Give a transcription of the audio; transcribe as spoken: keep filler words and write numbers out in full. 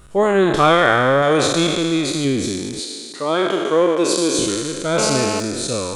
For an entire hour I was deep in these musings, trying to probe this mystery that fascinated me so.